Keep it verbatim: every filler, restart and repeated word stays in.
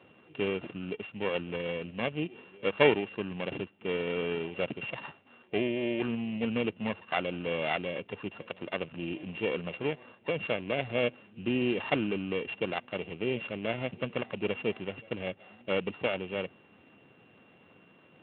في الأسبوع الماضي فور وصول مرافق وزارة الصحة، والمالك موافق على على تفويض فقط الأرض لإنجاء المشروع، وإن شاء الله بحل الإشكال العقاري هذا إن شاء الله تنطلق الدراسات اللي تشكلها بالفعل وزارة